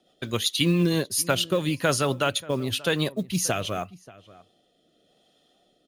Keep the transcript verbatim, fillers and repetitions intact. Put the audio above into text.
gościnny, Staszkowi kazał dać pomieszczenie u pisarza.